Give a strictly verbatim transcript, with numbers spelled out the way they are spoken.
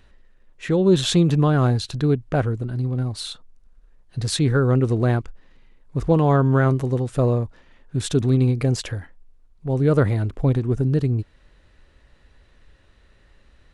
She always seemed in my eyes to do it better than anyone else, and to see her under the lamp, with one arm round the little fellow who stood leaning against her, while the other hand pointed with a knitting needle.